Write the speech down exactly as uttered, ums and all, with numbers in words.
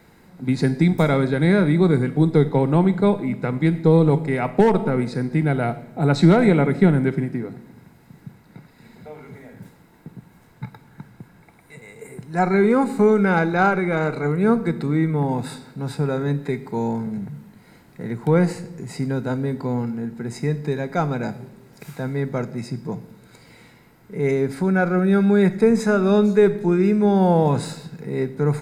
Vicentín para Avellaneda, digo, desde el punto económico y también todo lo que aporta Vicentín a la, a la ciudad y a la región, en definitiva. La reunión fue una larga reunión que tuvimos no solamente con el juez, sino también con el presidente de la Cámara, que también participó. Eh, fue una reunión muy extensa donde pudimos eh, profundizar